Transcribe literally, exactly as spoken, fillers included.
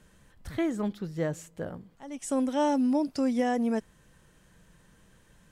très enthousiaste. Alexandra Montoya, animatrice.